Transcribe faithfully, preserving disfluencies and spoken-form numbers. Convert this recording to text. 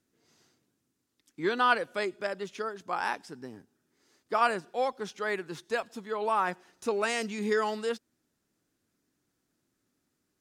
You're not at Faith Baptist Church by accident. God has orchestrated the steps of your life to land you here on this.